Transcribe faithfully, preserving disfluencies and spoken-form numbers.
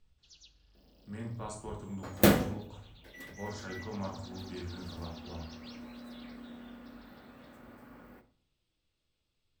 Мен паспортумду коомчулук Боршайком аркылуу берүүнү талап кылам.